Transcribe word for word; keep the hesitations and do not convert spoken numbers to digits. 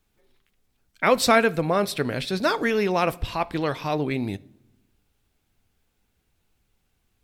outside of the Monster Mash, there's not really a lot of popular Halloween music.